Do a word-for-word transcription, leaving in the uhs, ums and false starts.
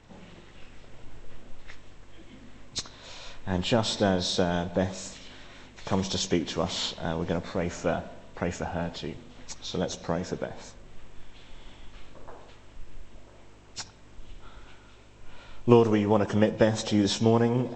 And just as uh, Beth comes to speak to us, uh, we're going to pray for pray for her too. So let's pray for Beth. Lord, we want to commit Beth to you this morning.